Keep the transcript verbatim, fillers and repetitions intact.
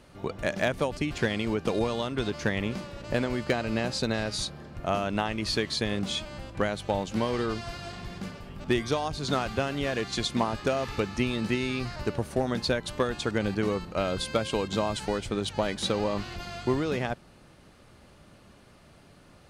F L T tranny with the oil under the tranny, and then we've got an S and S uh, ninety-six inch brass balls motor. The exhaust is not done yet, it's just mocked up, but D and D, the performance experts, are going to do a, a special exhaust for us for this bike, so uh, we're really happy.